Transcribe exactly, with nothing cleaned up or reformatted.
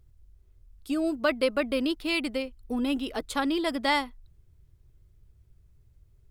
क्यों बड्डे बड्डे निं खेढदे उ'नें गी अच्छा निं लगदा ऐ